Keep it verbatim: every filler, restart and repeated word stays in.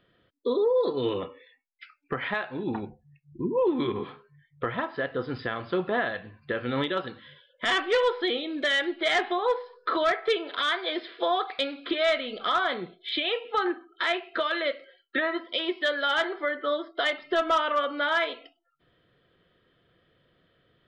Ooh, perhaps. Ooh, ooh. Perhaps that doesn't sound so bad. Definitely doesn't. Have you seen them devils? Courting on his folk and carrying on. Shameful, I call it. There's a salon for those types tomorrow night.